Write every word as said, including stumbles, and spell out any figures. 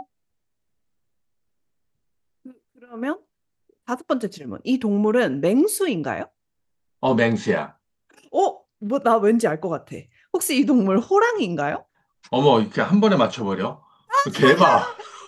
그, 그러면 다섯 번째 질문. 이 동물은 맹수인가요? 어, 맹수야. 어? 뭐, 나 왠지 알 것 같아. 혹시 이 동물 호랑이인가요? 어머, 이렇게 한 번에 맞춰버려? 대박.